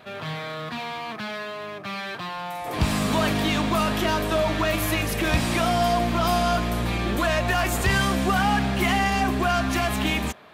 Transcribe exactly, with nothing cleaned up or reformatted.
Like you walk out the way things could go wrong, when I still won't care, well just keep